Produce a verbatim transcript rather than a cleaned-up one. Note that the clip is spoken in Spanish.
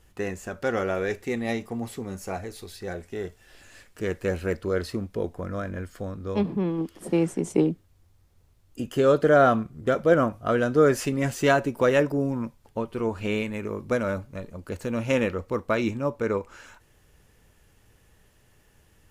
tensa, pero a la vez tiene ahí como su mensaje social que, que te retuerce un poco, ¿no? En el fondo. Ujú, sí, sí, sí. ¿Y qué otra? Ya, bueno, hablando del cine asiático, ¿hay algún otro género? Bueno, eh, aunque este no es género, es por país, ¿no? Pero